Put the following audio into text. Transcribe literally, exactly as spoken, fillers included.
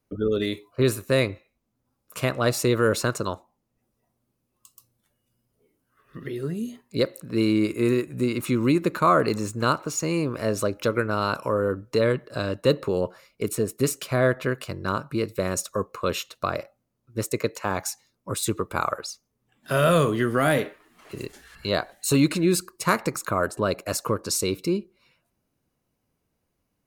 ability. Here's the thing. Can't Lifesaver or Sentinel. Really? Yep. The, it, the if you read the card, it is not the same as like Juggernaut or Dare, uh, Deadpool. It says this character cannot be advanced or pushed by mystic attacks or superpowers. Oh, you're right. It, yeah. So you can use tactics cards like Escort to Safety.